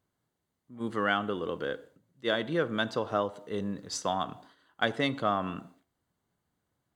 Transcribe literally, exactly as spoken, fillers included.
move around a little bit. The idea of mental health in Islam, I think um,